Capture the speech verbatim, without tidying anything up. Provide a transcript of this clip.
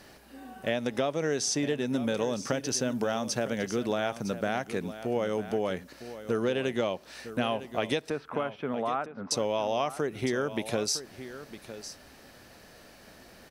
And the governor is seated in the middle, and Prentice M. Brown's having a good laugh in the back, and boy, oh boy, they're ready to go. Now, I get this question a lot, and so I'll offer it here because